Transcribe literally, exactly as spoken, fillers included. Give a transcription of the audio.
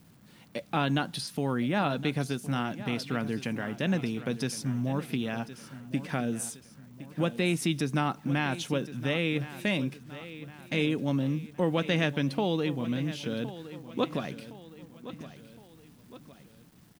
Uh, not dysphoria, because it's not based around their gender identity, but dysmorphia, because what they see does not match what they think a woman, or what they have been told a woman should look like.